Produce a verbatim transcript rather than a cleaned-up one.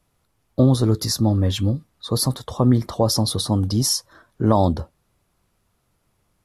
onze lotissement Meigemont, soixante-trois mille trois cent soixante-dix Landes